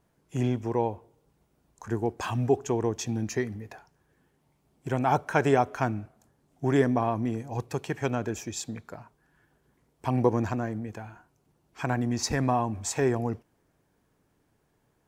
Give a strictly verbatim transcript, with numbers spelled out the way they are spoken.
일부러 그리고 반복적으로 짓는 죄입니다. 이런 악하디 악한 우리의 마음이 어떻게 변화될 수 있습니까? 방법은 하나입니다. 하나님이 새 마음, 새 영을